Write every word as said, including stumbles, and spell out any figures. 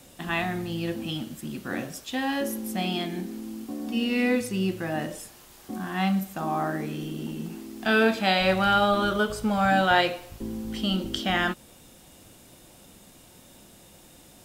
hire me to paint zebras. Just saying. Dear zebras, I'm sorry. Okay, well, it looks more like pink cam.